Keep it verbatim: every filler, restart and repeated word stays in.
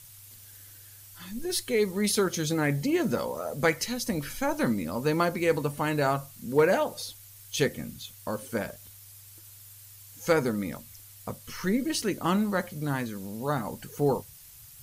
This gave researchers an idea, though. Uh, by testing feather meal, they might be able to find out what else chickens are fed. Feather meal, a previously unrecognized route for